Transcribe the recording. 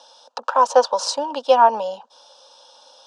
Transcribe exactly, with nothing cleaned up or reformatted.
The process will soon begin on me.